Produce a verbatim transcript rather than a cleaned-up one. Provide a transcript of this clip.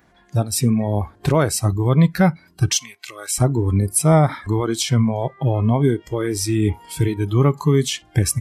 Danas imamo troje sagovornika, tačnije troje sagovornica. Govorit ćemo o novijoj poeziji Feride Duraković, pesnik